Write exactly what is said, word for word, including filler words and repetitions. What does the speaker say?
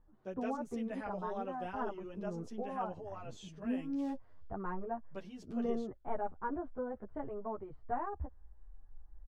that doesn't seem to have a whole lot of value and doesn't seem to have a whole lot of strength. Der mangler. But he's put Men his... er der andre steder i fortællingen, hvor det er større?